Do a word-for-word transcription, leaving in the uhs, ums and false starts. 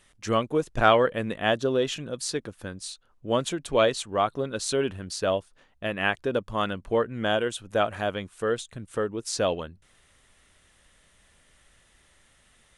Drunk with power and the adulation of sycophants, once or twice Rocklin asserted himself and acted upon important matters without having first conferred with Selwyn.